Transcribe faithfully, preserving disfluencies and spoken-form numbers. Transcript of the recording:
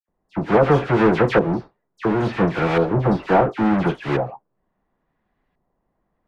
Situat al sud-est de París, és un centre residencial i industrial.